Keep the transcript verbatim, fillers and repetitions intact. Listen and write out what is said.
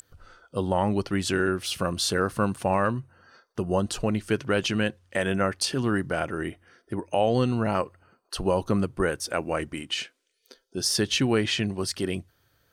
along with reserves from Seraphim Farm, the one hundred twenty-fifth Regiment, and an artillery battery. They were all en route to welcome the Brits at White Beach. The situation was getting